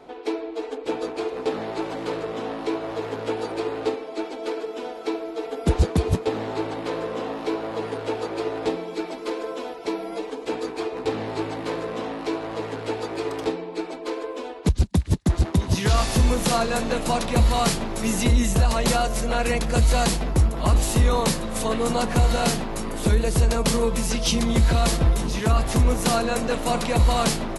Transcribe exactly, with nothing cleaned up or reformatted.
Alemde fark yapar, bizi izle, hayatına renk katar. Aksiyon sonuna kadar, söylesene bro bizi kim yıkar? İcraatımız alemde fark yapar,